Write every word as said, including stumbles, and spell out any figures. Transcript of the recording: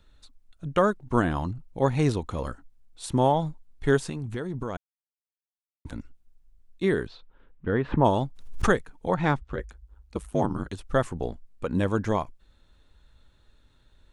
A dark brown or hazel color. Small, piercing, very bright. Ears. Very small, prick or half prick. The former is preferable, but never drop.